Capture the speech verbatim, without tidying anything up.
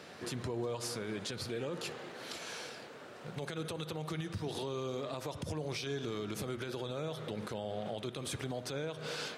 Tim Powers et James Blaylock. Donc un auteur notamment connu pour euh, avoir prolongé le, le fameux Blade Runner, donc en, en deux tomes supplémentaires,